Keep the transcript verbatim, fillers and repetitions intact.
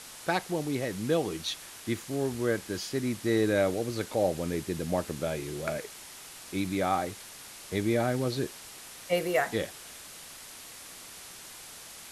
back when we had millage, before where the city did, uh, what was it called when they did the market value? Uh, A V I? A V I, was it? A V I. Yeah.